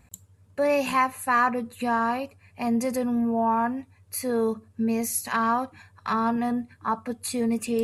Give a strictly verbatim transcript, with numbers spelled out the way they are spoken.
But I had found a guide and didn't want to miss out on an opportunity.